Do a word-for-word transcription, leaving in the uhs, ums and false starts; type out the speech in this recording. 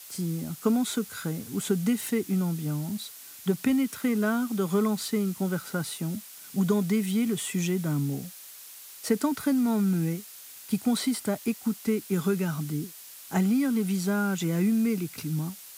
dire comment se crée ou se défait une ambiance, de pénétrer l'art de relancer une conversation ou d'en dévier le sujet d'un mot. Cet entraînement muet, qui consiste à écouter et regarder, à lire les visages et à humer les climats,